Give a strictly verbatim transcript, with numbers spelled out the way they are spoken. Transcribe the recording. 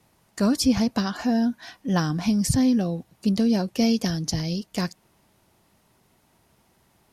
嗰次喺八鄉南慶西路見到有雞蛋仔格